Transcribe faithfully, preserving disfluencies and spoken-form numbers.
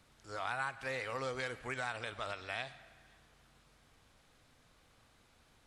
வரலாற்றிலே எவ்வளவு பேர் கூடினார்கள் என்பதல்ல,